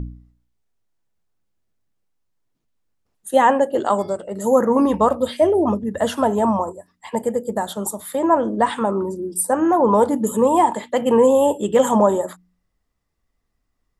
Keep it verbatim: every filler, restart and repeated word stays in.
في عندك الاخضر اللي هو الرومي برضو حلو وما بيبقاش مليان ميه. احنا كده كده عشان صفينا اللحمه من السمنه والمواد الدهنيه هتحتاج ان هي يجي لها ميه.